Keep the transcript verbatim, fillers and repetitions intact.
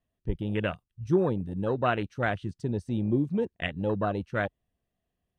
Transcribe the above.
picking it up. Join the Nobody Trashes Tennessee movement at Nobody Trash.